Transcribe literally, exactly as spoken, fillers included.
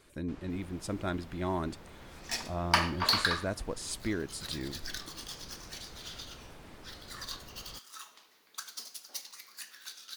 and, and even sometimes beyond. Um, and she says that's what spirits do.